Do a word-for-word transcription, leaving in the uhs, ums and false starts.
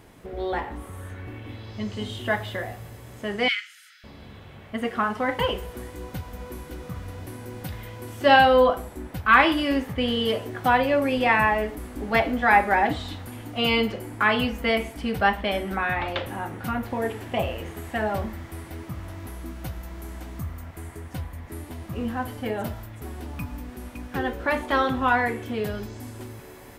less and to structure it. So this is a contour face. So I use the Claudio Riaz Wet and Dry brush, and I use this to buff in my um, contoured face. So you have to kind of press down hard to